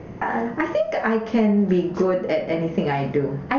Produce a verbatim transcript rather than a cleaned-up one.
I think I can be good at anything I do. I